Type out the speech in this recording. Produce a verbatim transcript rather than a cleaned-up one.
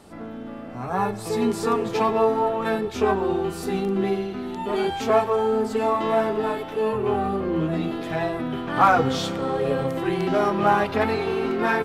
I've seen some trouble and trouble seen me, but it travels your land like a rolling can. I wish for your freedom like any man.